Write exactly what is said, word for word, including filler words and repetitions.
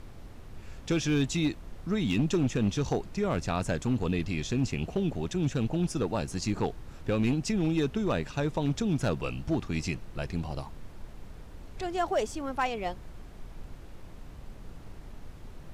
这是继瑞银证券之后第二家在中国内地申请控股证券公司的外资机构，表明金融业对外开放正在稳步推进。来听报道。证监会新闻发言人